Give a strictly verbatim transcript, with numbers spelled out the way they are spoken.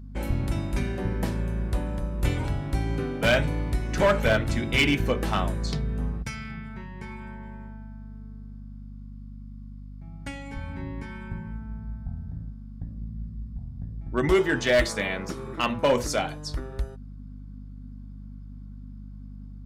Then, torque them to eighty foot-pounds. Remove your jack stands on both sides.